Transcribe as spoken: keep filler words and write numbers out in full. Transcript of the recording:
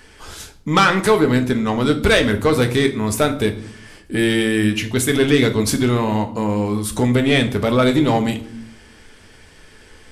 Manca ovviamente il nome del Premier, cosa che nonostante eh, cinque Stelle e Lega considerano oh, sconveniente parlare di nomi,